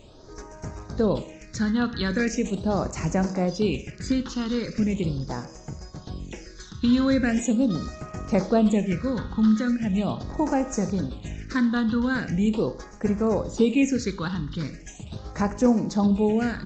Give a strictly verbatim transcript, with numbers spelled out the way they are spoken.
또 저녁 여덟 시부터 자정까지 세 차례 보내드립니다. 비오의 방송은 객관적이고 공정하며 포괄적인 한반도와 미국 그리고 세계 소식과 함께 각종 정보와